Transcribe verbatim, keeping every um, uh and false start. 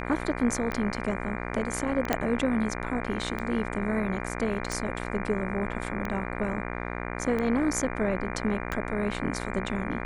After consulting together, they decided that Ojo and his party should leave the very next day to search for the gill of water from a dark well, so they now separated to make preparations for the journey.